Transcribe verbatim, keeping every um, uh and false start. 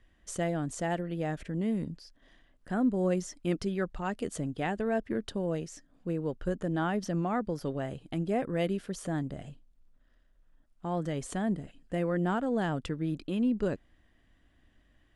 Say on Saturday afternoons, "Come, boys, empty your pockets and gather up your toys. We will put the knives and marbles away and get ready for Sunday." All day Sunday, they were not allowed to read any book.